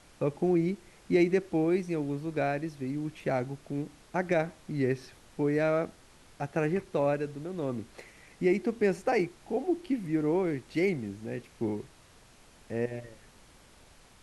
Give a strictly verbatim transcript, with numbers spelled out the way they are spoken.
só com I. E aí depois, em alguns lugares, veio o Thiago com H. E esse foi a, a trajetória do meu nome. E aí tu pensa, tá aí, como que virou James, né? Tipo,